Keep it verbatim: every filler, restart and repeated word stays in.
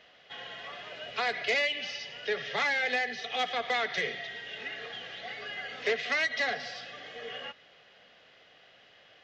against the violence of apartheid. The factors